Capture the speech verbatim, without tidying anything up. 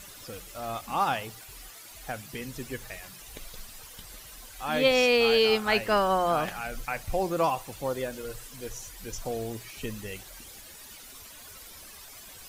So, uh, I have been to Japan. I, Yay, I, I, Michael! I, I, I pulled it off before the end of this this this whole shindig.